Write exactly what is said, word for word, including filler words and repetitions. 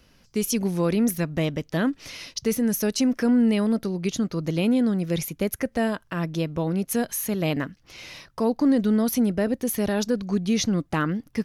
Ще си говорим за бебета. Ще се насочим към неонатологичното отделение на университетската АГ болница Селена. Колко недоносени бебета се раждат годишно там?